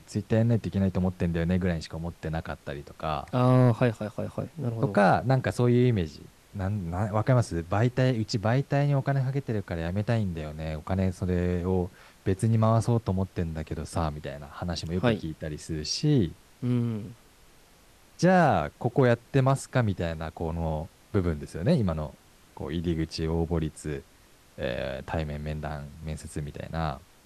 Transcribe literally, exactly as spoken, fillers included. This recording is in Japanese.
ツイッターやんないといけないと思ってんだよねぐらいにしか思ってなかったりとか、ああはいはいはいはいなるほどとか、なんかそういうイメージなんなんわかります？媒体うち媒体にお金かけてるからやめたいんだよね、お金それを別に回そうと思ってんだけどさみたいな話もよく聞いたりするし、はい、うん、じゃあここやってますかみたいなこの部分ですよね。今のこう入り口応募率、えー、対面面談面接みたいな